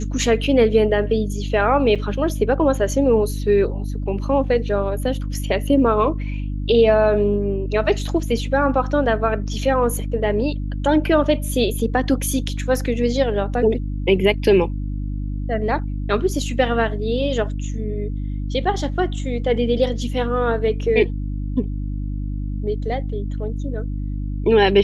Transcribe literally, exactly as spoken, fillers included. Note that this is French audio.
Du coup, chacune, elles viennent d'un pays différent, mais franchement, je sais pas comment ça se fait, mais on se, on se comprend en fait. Genre, ça, je trouve que c'est assez marrant. Et, euh, et en fait, je trouve que c'est super important d'avoir différents cercles d'amis, tant que en fait, c'est c'est pas toxique. Tu vois ce que je veux dire? Genre, tant que Oui, exactement. là. Et en plus, c'est super varié. Genre, tu. Je sais pas, à chaque fois, tu as des délires différents avec. Euh... Oui. Mais là, t'es tranquille, hein. Ouais, ben